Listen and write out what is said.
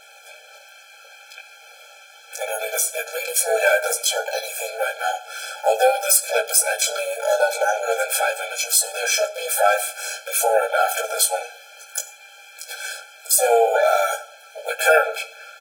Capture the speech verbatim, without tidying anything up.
Anyway, this, it really for yeah, it doesn't show anything right now. Although this clip is actually a lot longer than five images, so there should be five before and after this one. So uh, the current